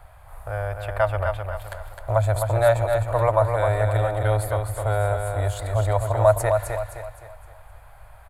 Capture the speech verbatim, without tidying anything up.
Ciekawy mecz. Właśnie wspomniałeś o tych problemach Jagiellonii Białystok, jeśli chodzi o formację.